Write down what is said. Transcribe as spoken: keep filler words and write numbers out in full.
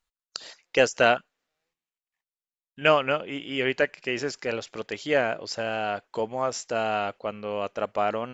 Que hasta, no, no, y, y ahorita que, que dices que los protegía, o sea, cómo hasta cuando atraparon